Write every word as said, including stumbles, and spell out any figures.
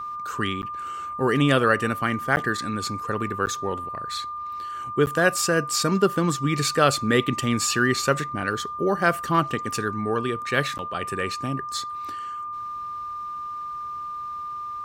creed, or any other identifying factors in this incredibly diverse world of ours. With that said, some of the films we discuss may contain serious subject matters or have content considered morally objectionable by today's standards.